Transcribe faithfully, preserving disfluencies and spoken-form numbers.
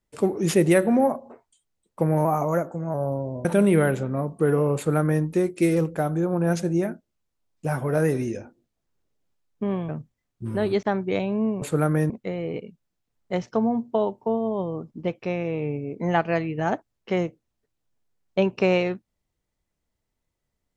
como- y sería como, como ahora, como este universo, ¿no? Pero solamente que el cambio de moneda sería las horas de vida. Mm, no, Mm. y es también Solamente, eh, es como un poco de que en la realidad, que en que